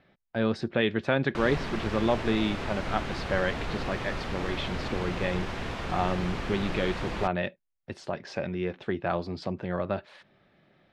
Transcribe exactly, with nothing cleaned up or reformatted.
I also played Return to Grace, which is a lovely kind of atmospheric, just like exploration story game, um, where you go to a planet. It's like set in the year three thousand something or other.